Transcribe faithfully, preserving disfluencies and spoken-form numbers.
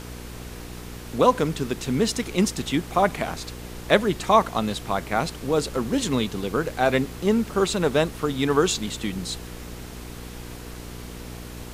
Welcome to the Thomistic Institute podcast. Every talk on this podcast was originally delivered at an in-person event for university students.